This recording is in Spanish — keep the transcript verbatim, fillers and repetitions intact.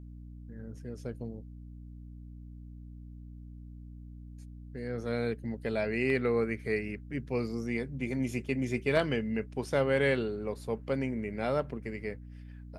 Eh, Sí, o sea, como, sí, o sea, como que la vi y luego dije, y, y pues dije, dije, ni siquiera, ni siquiera me, me puse a ver el, los openings ni nada, porque dije,